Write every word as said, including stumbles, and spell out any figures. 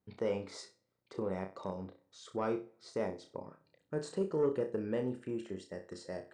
thanks to an app called Swipe Status Bar. Let's take a look at the many features that this app